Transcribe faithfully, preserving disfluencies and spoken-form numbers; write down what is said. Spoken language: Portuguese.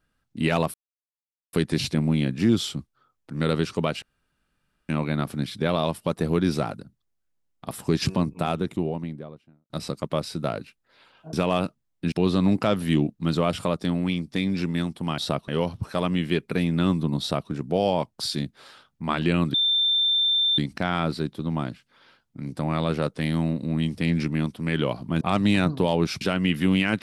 e ela foi testemunha disso, primeira vez que eu bati em alguém na frente dela, ela ficou aterrorizada. Ela ficou espantada uhum. que o homem dela tinha essa capacidade. Mas ela, a esposa nunca viu, mas eu acho que ela tem um entendimento mais saco maior, porque ela me vê treinando no saco de boxe, malhando em casa e tudo mais. Então ela já tem um, um entendimento melhor. Mas a minha atual esposa já me viu em